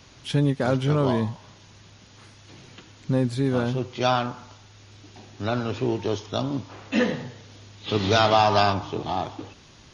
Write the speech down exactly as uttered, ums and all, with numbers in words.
Učeník Arjunovi nejdříve